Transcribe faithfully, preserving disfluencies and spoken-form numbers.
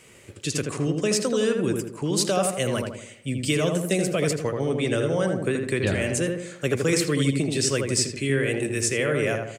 just a cool place to live with cool stuff, and like you get all the things. But I guess Portland would be another one. Good, good yeah. transit, like a place where you can just like disappear into this area